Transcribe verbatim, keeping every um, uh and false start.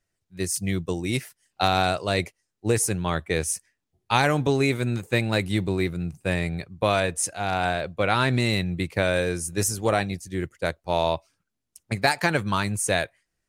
this new belief. Uh, like, listen, Marcus, I don't believe in the thing like you believe in the thing, but uh, but I'm in because this is what I need to do to protect Paul. Like that kind of mindset